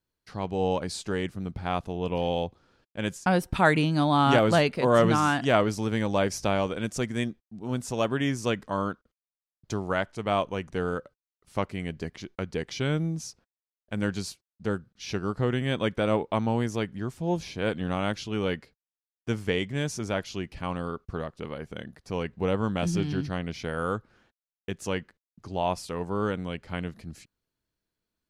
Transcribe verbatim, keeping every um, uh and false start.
trouble. I strayed from the path a little. And it's I was partying a lot. Yeah, I was, like or it's I was not... yeah, I was living a lifestyle that, and it's like they when celebrities like aren't direct about like their fucking addiction addictions and they're just they're sugarcoating it like that. I'm always like, you're full of shit and you're not actually like, the vagueness is actually counterproductive, I think, to like whatever message mm-hmm. you're trying to share. It's like glossed over and like kind of confused.